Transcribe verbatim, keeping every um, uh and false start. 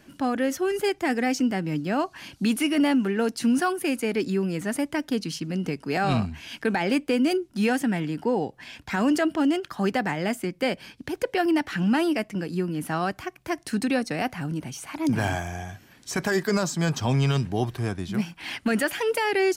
버릇 손 세탁을 하신다면요. 미지근한 물로 중성세제를 이용해서 세탁해 주시면 되고요. 음. 그리고 말릴 때는 뉘어서 말리고 다운 점퍼는 거의 다 말랐을 때 페트병이나 방망이 같은 거 이용해서 탁탁 두드려줘야 다운이 다시 살아나요. 네. 세탁이 끝났으면 정리는 뭐부터 해야 되죠? 네. 먼저 상자를